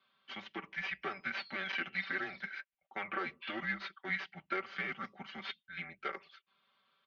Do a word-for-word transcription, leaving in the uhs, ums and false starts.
Sus participantes pueden ser diferentes, contradictorios o disputarse recursos limitados.